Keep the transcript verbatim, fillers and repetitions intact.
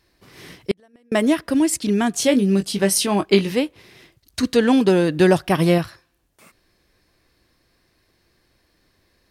Et de la même manière, comment est-ce qu'ils maintiennent une motivation élevée tout au long de, de leur carrière ?